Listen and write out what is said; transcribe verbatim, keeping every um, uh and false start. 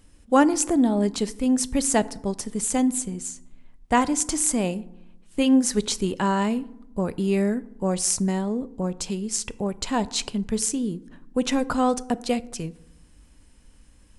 One is the knowledge of things perceptible to the senses, that is to say, things which the eye, or ear, or smell, or taste, or touch can perceive, which are called objective.